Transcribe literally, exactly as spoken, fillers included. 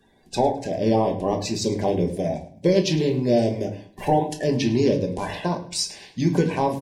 talk to A I, perhaps you're some kind of uh, burgeoning um, prompt engineer, then perhaps you could have